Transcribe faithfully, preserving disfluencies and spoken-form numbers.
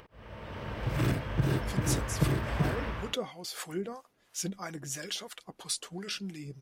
Vinzenz von Paul, Mutterhaus Fulda, sind eine Gesellschaft apostolischen Lebens.